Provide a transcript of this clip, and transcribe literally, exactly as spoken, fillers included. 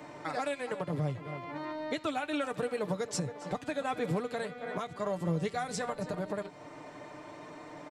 अरे नहीं मोटा भाई ये तो लाडीलो ने प्रेमीलो भगत छे भक्त कदापि भूल करे माफ करो आपणो अधिकार छे માટે તમે પણ